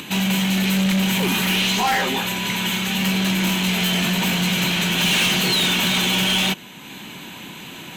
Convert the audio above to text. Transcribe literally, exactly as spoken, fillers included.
Fireworks.